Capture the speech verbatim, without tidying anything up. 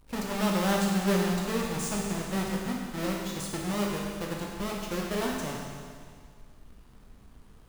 came to the mother out of the room and told her something that made her equally anxious with Margaret for the departure of the latter.